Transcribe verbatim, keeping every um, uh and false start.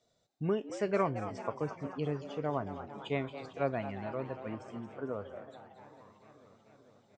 Мы с огромным беспокойством и разочарованием отмечаем, что страдания народа Палестины продолжаются.